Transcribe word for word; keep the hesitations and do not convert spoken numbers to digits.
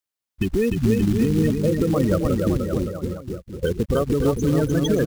Теперь это моя проблема. Это правда вовсе не означает,